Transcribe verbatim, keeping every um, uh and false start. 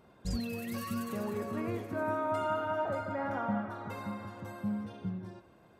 Can we please talk now?